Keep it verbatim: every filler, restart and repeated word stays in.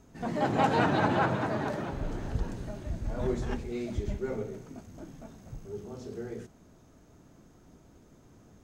I always think age is relative. There was once a very